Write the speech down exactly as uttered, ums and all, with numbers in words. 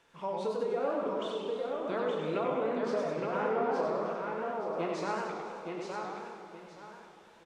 House of the elders. There is no inside, no inside, inside, inside.